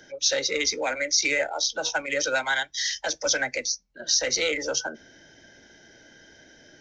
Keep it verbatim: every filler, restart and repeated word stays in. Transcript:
segell. Igualment, si les famílies ho demanen, es posen aquests segells o se'n